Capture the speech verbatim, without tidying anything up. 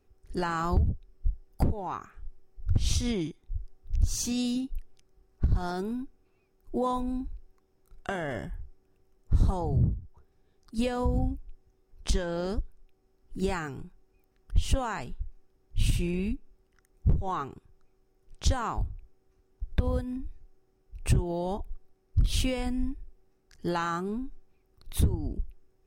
劳垮氏西恒翁尔吼幽折养帅徐晃赵敦卓宣郎祖